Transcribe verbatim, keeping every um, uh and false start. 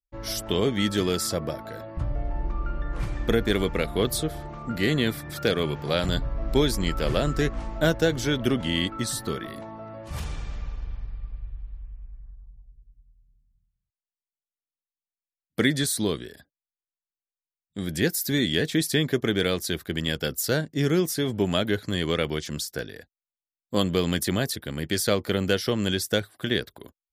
Что видела собака? Про первопроходцев, гениев второго плана, поздние таланты, а также другие истории. Предисловие. В детстве я частенько пробирался в кабинет отца и рылся в бумагах на его рабочем столе. Он был математиком и писал карандашом на листах в клетку.